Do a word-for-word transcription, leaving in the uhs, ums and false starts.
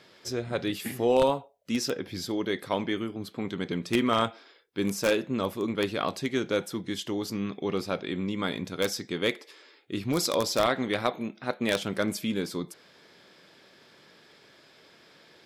Hatte ich vor dieser Episode kaum Berührungspunkte mit dem Thema, bin selten auf irgendwelche Artikel dazu gestoßen oder es hat eben nie mein Interesse geweckt. Ich muss auch sagen, wir hatten, hatten ja schon ganz viele so